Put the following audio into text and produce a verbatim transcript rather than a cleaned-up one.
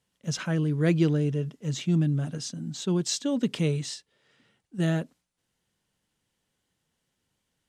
as highly regulated as human medicine. So it's still the case that